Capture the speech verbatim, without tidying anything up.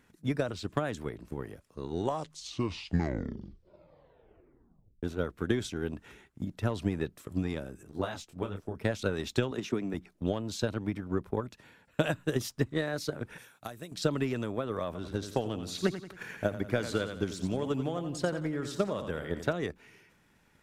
You got a surprise waiting for you. Lots of snow. Is our producer, and he tells me that from the uh, last weather forecast, are they still issuing the one centimeter report? Yes, I think somebody in the weather office has fallen asleep uh, because uh, there's more than one centimeter of snow out there, I can tell you.